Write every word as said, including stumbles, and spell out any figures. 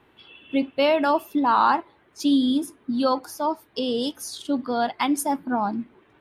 Prepared of flour, cheese, yolks of eggs, sugar and saffron.